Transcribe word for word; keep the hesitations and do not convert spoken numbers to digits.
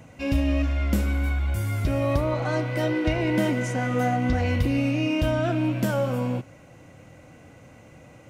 Doakan Denai selama di rantau.